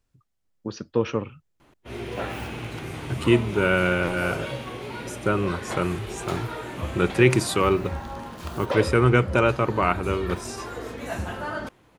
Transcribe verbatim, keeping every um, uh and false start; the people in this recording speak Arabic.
وستاشر. اكيد. آه، استنى استنى استنى ده تريكي السؤال ده. هو كريستيانو جاب تلات اربع اهداف بس.